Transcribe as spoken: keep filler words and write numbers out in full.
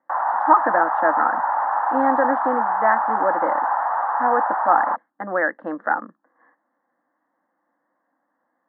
to talk about Chevron and understand exactly what it is, how it's applied, and where it came from.